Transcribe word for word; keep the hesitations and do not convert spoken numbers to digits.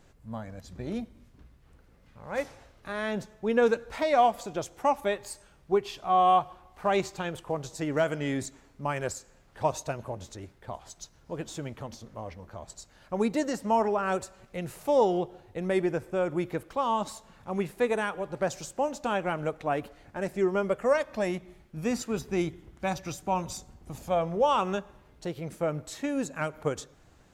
minus B. All right? And we know that payoffs are just profits, which are price times quantity revenues minus cost times quantity costs. We're assuming constant marginal costs. And we did this model out in full in maybe the third week of class, and we figured out what the best response diagram looked like. And if you remember correctly, this was the best response for firm one, taking firm two's output